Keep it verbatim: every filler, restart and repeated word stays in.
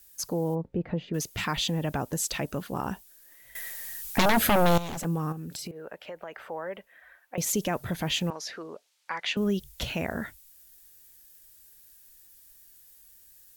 school because she was passionate about this type of law. I know for me as a mom to a kid like Ford, I seek out professionals who actually care.